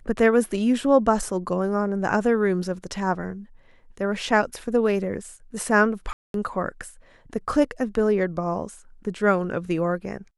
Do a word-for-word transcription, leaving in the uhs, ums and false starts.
But there was the usual bustle going on in the other rooms of the tavern. There were shouts for the waiters, the sound of parting corks, the click of billiard balls, the drone of the organ.